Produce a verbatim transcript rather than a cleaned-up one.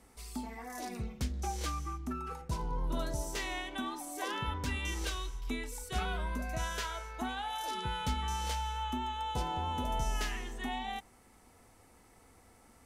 Você não sabe do que sou capaz.